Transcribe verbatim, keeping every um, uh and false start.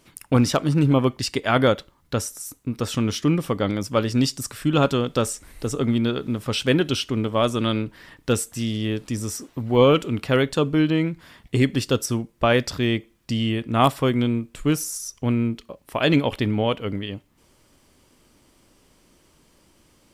Und ich habe mich nicht mal wirklich geärgert, dass das schon eine Stunde vergangen ist, weil ich nicht das Gefühl hatte, dass das irgendwie eine, eine verschwendete Stunde war, sondern dass die, dieses World- und Character-Building erheblich dazu beiträgt, die nachfolgenden Twists und vor allen Dingen auch den Mord irgendwie